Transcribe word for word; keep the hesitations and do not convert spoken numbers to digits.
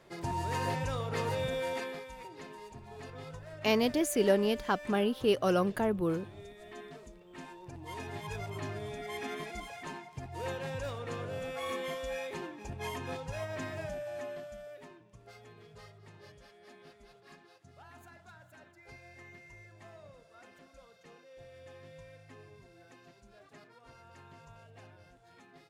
এনেতে চিলনীয়ে থাপ মাৰি সেই অলংকাৰবোৰ